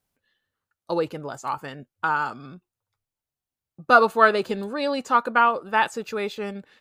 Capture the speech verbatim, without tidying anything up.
awakened less often. Um, but before they can really talk about that situation,